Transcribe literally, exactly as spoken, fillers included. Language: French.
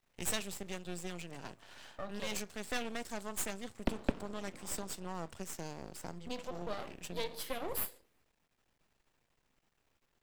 Et ça, je sais bien doser en général. Okay. Mais je préfère le mettre avant de servir plutôt que pendant la cuisson, sinon après ça, ça imbibe. Mais pourquoi ? Il y a une différence ?